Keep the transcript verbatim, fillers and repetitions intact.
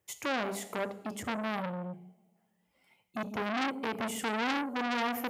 historisk godt i tonalen. I denne episode vil jeg